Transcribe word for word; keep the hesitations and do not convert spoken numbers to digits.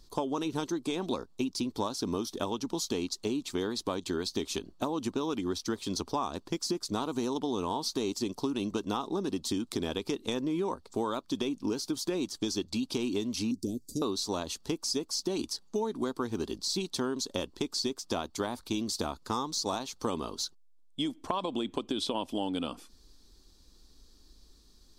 Call one eight hundred gambler. eighteen plus in most eligible states. Age varies by jurisdiction. Eligibility restrictions apply. Pick six not available in all states, including but not limited to Connecticut and New York. For up-to-date list of states, visit dkng.co slash pick six states. Void where prohibited. See terms at pick six dot draftkings dot com slash promos. You've probably put this off long enough.